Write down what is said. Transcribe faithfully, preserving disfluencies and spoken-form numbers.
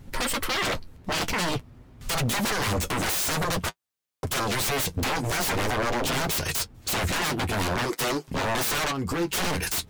Perfect world. Likely. But given that over seventy percent of users don't visit other mobile job sites, so if you're not looking on LinkedIn, you'll miss out on great candidates.